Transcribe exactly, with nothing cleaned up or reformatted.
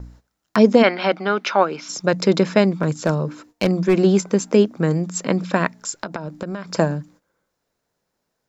I then had no choice but to defend myself and release the statements and facts about the matter.